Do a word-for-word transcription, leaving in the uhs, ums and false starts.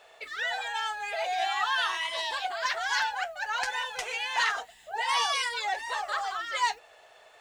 Bring it over here, buddy. Throw it over here. Let me give you a couple of chips.